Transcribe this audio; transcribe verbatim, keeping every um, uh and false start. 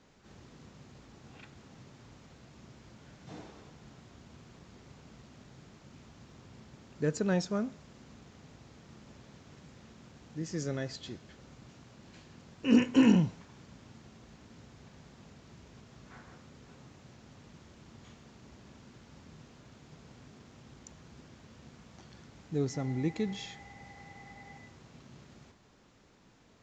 That's a nice one. This is a nice chip. There was some leakage.